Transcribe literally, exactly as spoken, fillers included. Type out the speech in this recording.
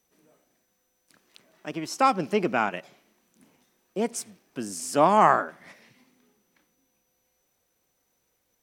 Like, if you stop and think about it, it's bizarre.